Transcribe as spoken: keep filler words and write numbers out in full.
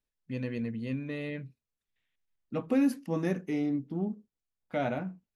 Viene, viene, viene. Lo puedes poner en tu cara